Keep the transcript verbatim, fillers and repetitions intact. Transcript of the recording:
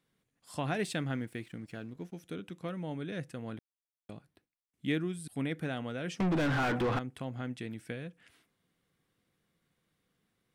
خواهرش هم همین فکر رو میکرد، میگفت افتاده تو کار معامله احتمالی. یه روز خونه پدر مادرشون بودن هر دو، هم تام هم جنیفر.